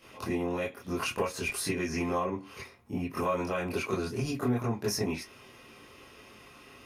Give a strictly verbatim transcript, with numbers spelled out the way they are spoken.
tem um leque de respostas possíveis enorme e provavelmente vai muitas coisas de "Ih, como é que eu não pensei nisto?"